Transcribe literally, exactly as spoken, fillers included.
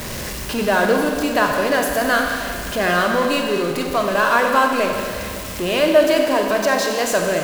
खिलाडू वृत्ती दाखयनासतना खेळां मोगी विरोधी पंगडा आड वागले तें लजेक घालपाचें आशिल्लें सगळें.